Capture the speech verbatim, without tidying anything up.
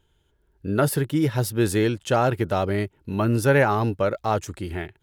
نثر کی حسب ذیل چار کتابیں منظر عام پر آ چکی ہیں۔